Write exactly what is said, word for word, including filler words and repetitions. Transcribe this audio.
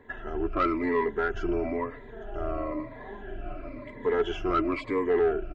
Uh, we'll probably lean on the backs a little more. Um, but I just feel like we're still going to